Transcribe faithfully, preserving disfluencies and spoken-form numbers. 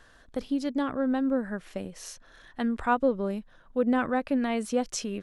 that he did not remember her face, and probably would not recognize Yetive